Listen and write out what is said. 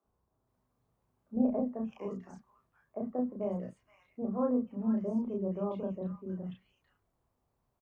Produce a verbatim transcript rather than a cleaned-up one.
Mi estas kulpa. Estas vere. Mi volis min venki de duobla perfido.